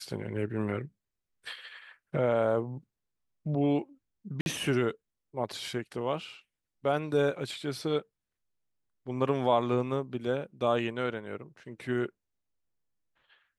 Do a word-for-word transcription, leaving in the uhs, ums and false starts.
isteniyor, niye bilmiyorum. Ee, Bu bir sürü match şekli var. Ben de açıkçası bunların varlığını bile daha yeni öğreniyorum. Çünkü